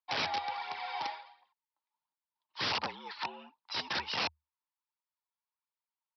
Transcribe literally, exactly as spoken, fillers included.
送了一封击退信。